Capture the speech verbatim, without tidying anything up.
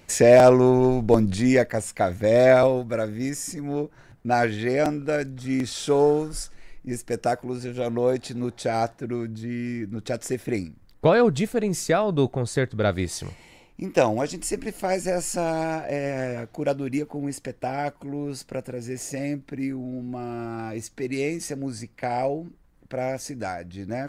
Marcelo, bom dia, Cascavel, bravíssimo, na agenda de shows e espetáculos hoje à noite no Teatro de, no Teatro Sefrim. Qual é o diferencial do Concerto Bravíssimo? Então, a gente sempre faz essa é, curadoria com espetáculos para trazer sempre uma experiência musical para a cidade, né?